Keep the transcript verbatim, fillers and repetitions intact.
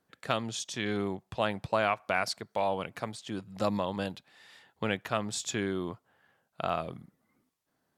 it comes to playing playoff basketball, when it comes to the moment, when it comes to um,